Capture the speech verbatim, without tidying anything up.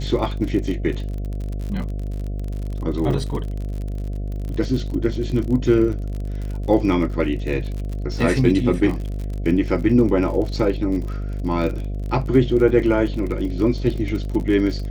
zu achtundvierzig Bit. Ja. Also alles gut. Das ist gut, das ist eine gute Aufnahmequalität. Das Definitiv, heißt, wenn die, Verbi- ja. wenn die Verbindung bei einer Aufzeichnung mal abbricht oder dergleichen oder irgendwie sonst technisches Problem ist,